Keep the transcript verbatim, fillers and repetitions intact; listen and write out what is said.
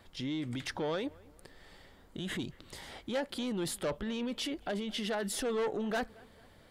de Bitcoin. Enfim. E aqui no Stop Limit a gente já adicionou um gatilho.